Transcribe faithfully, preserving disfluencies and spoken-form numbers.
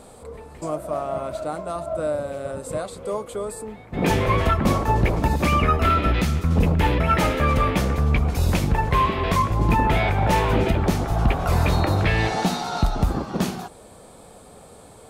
Wir haben auf Standard äh, das erste Tor geschossen.